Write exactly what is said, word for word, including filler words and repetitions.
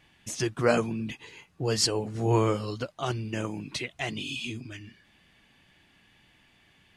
The ground was a world unknown to any human.